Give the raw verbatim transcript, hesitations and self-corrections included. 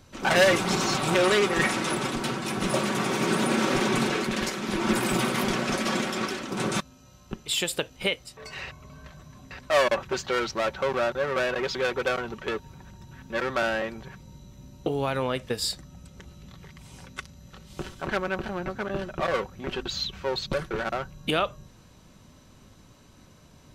Alright, see you later. It's just a pit. Oh, this door is locked. Hold on, never mind. I guess I gotta go down in the pit. Never mind. Oh, I don't like this. I'm coming, I'm coming, I'm coming. Oh, you just full spectre, huh? Yup.